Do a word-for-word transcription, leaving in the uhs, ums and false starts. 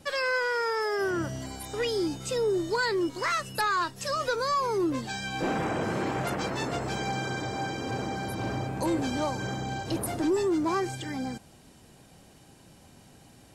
Three, two, one, blast off to the moon! Oh no, it's the moon monster in his